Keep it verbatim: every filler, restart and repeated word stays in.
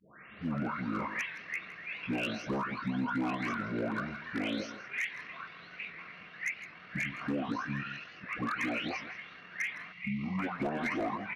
here. So start with you early in the morning. So before the heat takes over. You make my garden.